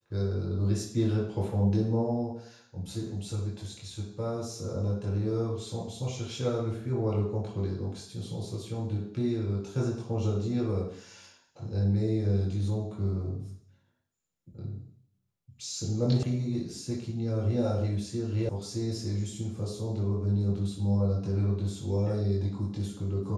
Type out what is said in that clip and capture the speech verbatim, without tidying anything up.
Heu, respirer profondément, obse observer tout ce qui se passe à l'intérieur sans sans chercher à le fuir ou à le contrôler. Donc c'est une sensation de paix, heu, très étrange à dire, heu, mais heu, disons que, heu, c'est la maîtrise, c'est qu'il n'y a rien à réussir, rien à forcer, c'est juste une façon de revenir doucement à l'intérieur de soi et d'écouter ce que le corps